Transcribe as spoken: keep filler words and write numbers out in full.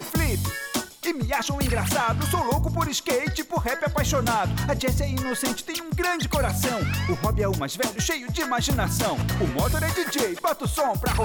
Flip e me acham engraçado. Sou louco por skate, por rap apaixonado. A Jessie é inocente, tem um grande coração. O Rob é o mais velho, cheio de imaginação. O Motor é D J, bota o som pra